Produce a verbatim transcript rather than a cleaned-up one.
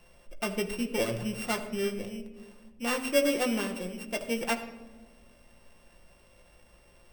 of the people in whose hearts moving, naturally imagines that his